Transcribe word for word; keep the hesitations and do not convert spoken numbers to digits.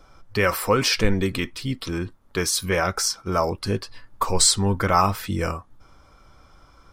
Der vollständige Titel des Werks lautet "Cosmographia".